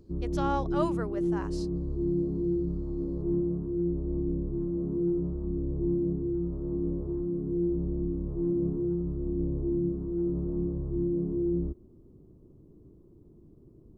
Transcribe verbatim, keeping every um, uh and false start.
It's all over with us.